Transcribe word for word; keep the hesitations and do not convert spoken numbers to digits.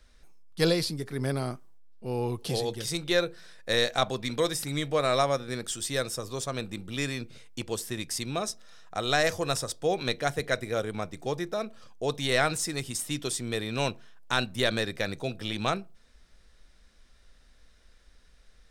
Και λέει συγκεκριμένα ο Κίσιγκερ. Ο Κίσιγκερ, ε, από την πρώτη στιγμή που αναλάβατε την εξουσία, σας δώσαμε την πλήρη υποστήριξή μας. Αλλά έχω να σας πω με κάθε κατηγορηματικότητα ότι εάν συνεχιστεί το σημερινό αντιαμερικανικό κλίμα,